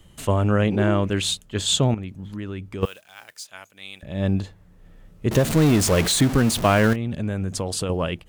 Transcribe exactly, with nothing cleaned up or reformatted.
fun right now. There's just so many really good acts happening, and it definitely is like super inspiring. And then it's also like